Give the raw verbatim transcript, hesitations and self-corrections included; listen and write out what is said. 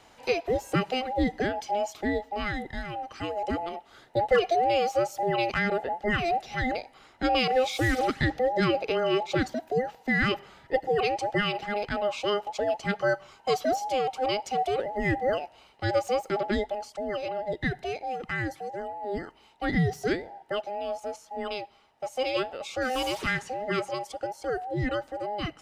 April second, Anthony Street, nine a m Caledonia. In breaking news this morning out of Bryan County, a man was shot in the upper leg area just before five. According to Bryan County Under Sheriff Joy Tucker, this was due to an attempted robbery. Now this is a developing story and we will update you as we learn more. And also, breaking news this morning, the city of Sherman is asking residents to conserve water for the next